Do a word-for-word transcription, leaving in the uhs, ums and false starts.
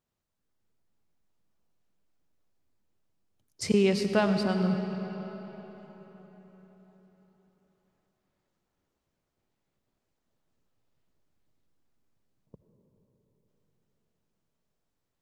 Sí, eso estaba pensando.